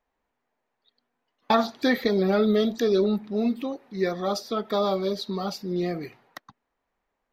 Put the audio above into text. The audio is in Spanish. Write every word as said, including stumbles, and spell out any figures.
Parte generalmente de un punto y arrastra cada vez más nieve.